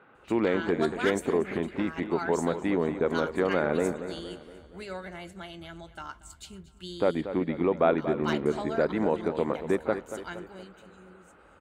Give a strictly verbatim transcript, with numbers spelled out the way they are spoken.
Sull'ente del Centro Scientifico Formativo Internazionale, di Studi Globali dell'Università di Mosca, insomma, detta